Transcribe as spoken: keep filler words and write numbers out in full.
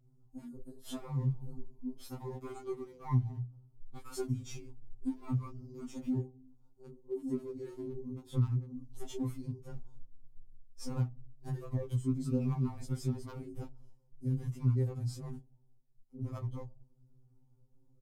Ciao, stavo parlando con il nonno. Ma cosa dici? Il nonno non c'è più. Volevo dire, insomma, facevo finta. Sara aveva colto sul viso del nonno un'espressione smarrita e Albertino diede pensione. Me la notò.